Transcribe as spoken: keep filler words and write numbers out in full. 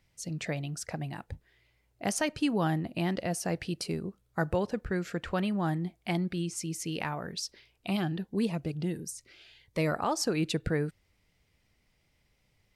trainings coming up. S I P one and S I P two are both approved for twenty-one N B C C hours, and we have big news. They are also each approved